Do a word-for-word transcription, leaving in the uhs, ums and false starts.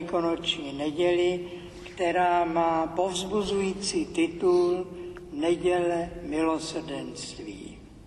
Velikonoční neděli, která má povzbuzující titul Neděle milosrdenství.